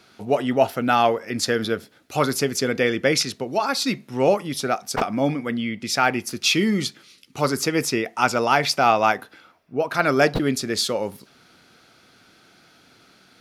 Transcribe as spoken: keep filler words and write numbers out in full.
what you offer now in terms of positivity on a daily basis. But what actually brought you to that to that moment when you decided to choose positivity as a lifestyle? Like, what kind of led you into this sort of...